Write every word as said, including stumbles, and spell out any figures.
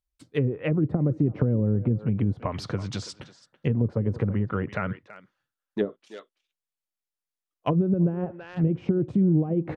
it, every time I see a trailer, it gives me goosebumps because it just it looks like it's going to be a great time. Yep. Yep. Other than that, make sure to like,